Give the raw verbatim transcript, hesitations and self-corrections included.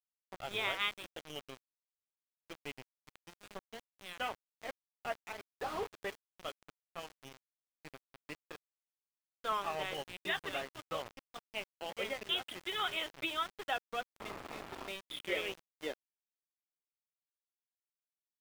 Anyway, yeah, Andy. Yeah. No, I, I doubt that much song that you definitely song. Okay. Oh, yeah, it's, you know, it's Beyonce that brought him into the mainstream. Yeah.